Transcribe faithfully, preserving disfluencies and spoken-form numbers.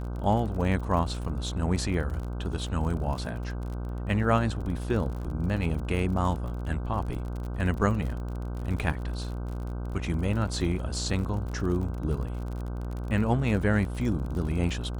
all the way across from the snowy Sierra to the snowy Wasatch, and your eyes will be filled with many a gay malva and poppy and abronia and cactus, but you may not see a single true lily, and only a very few liliaceous